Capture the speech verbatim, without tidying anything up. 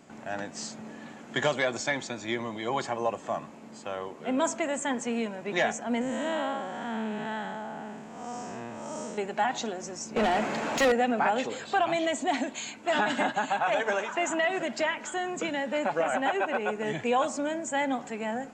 And it's because we have the same sense of humour, we always have a lot of fun. So uh, it must be the sense of humour, because yeah. I mean, uh, The Bachelors is, you know, two of them are brothers. But I mean, there's no, I mean, there's no the Jacksons, you know, there's, there's nobody. The, the Osmonds, they're not together.